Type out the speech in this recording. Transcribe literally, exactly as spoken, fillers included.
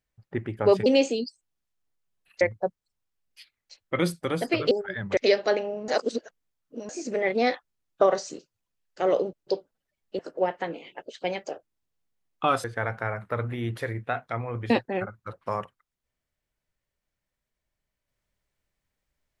Tipikal Bob ini sih. Terus terus tapi terus, yang, yang paling aku suka sih sebenarnya Thor sih. Kalau untuk kekuatan ya, aku sukanya Thor. Oh, secara karakter di cerita kamu lebih suka mm-hmm. karakter Thor.